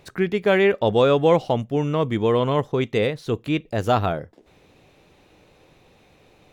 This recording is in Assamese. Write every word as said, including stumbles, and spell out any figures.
দুষ্কৃতিকাৰীৰ অবয়ৱৰ সম্পূৰ্ণ বিৱৰণৰ সৈতে চকীত এজাহাৰ